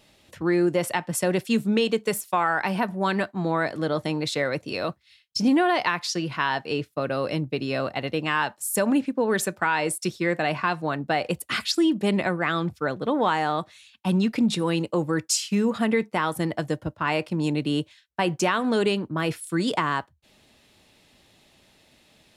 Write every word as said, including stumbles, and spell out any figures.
through this episode. If you've made it this far, I have one more little thing to share with you. Did you know that I actually have a photo and video editing app? So many people were surprised to hear that I have one, but it's actually been around for a little while, and you can join over two hundred thousand of the Papaya community by downloading my free app